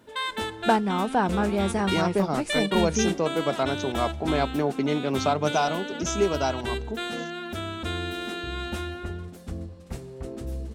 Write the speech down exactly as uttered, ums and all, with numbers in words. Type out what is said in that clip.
Bà nó và Maria ra यहाँ ngoài पे phòng हाँ khách xem कंट्रोवर्शियल tivi. तौर पे बताना चाहूंगा आपको, मैं अपने ओपिनियन के अनुसार बता रहा हूँ, तो इसलिए बता रहा हूँ आपको